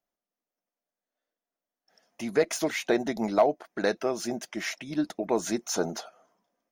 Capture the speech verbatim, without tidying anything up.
Die wechselständigen Laubblätter sind gestielt oder sitzend.